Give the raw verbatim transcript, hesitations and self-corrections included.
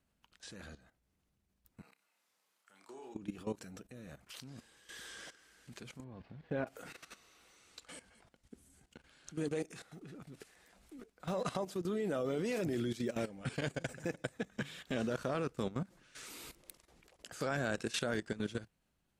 zeggen ze. Een goeroe die rookt en... Ja, ja. ja. Het is maar wat, hè? Ja. Ben, ben, Hans, wat doe je nou? We hebben weer een illusie, Arma. Ja, daar gaat het om, hè? Vrijheid is, zou je kunnen zeggen.